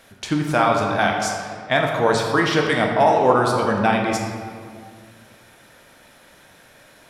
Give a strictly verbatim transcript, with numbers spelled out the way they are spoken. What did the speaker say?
two thousand X. And of course, free shipping on all orders over ninety dollars.